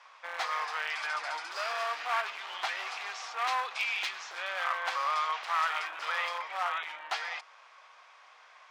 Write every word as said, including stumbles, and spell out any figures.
I love how you make